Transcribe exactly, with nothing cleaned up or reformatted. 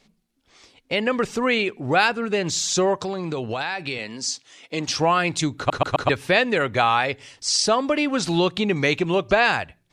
And number three, rather than circling the wagons and trying to defend their guy, somebody was looking to make him look bad.